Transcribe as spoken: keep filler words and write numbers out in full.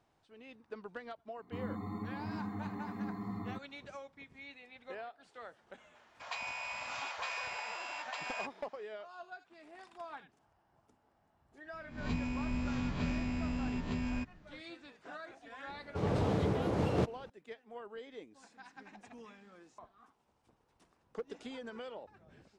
So we need them to bring up more beer. Yeah, yeah we need the O P P. They need to go yeah. to the liquor store. Oh, yeah. Oh, look, you hit one. You're not a really good bus driver. You hit somebody. Jesus Christ, you're dragging on. Blood to get more ratings. It's good in school anyways. Put the key in the middle.